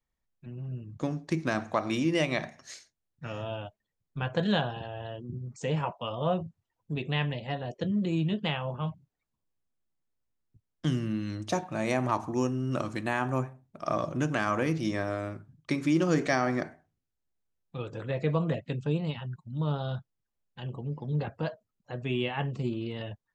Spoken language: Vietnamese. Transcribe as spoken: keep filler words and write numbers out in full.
Ừm. Cũng thích làm quản lý đấy anh ạ. Ờ, mà tính là sẽ học ở Việt Nam này hay là tính đi nước nào không? Ừm, chắc là em học luôn ở Việt Nam thôi. Ở nước nào đấy thì ờ, kinh phí nó hơi cao anh ạ. Ừ, thực ra cái vấn đề kinh phí này anh cũng ờ, anh cũng cũng gặp á. Tại vì anh thì ờ,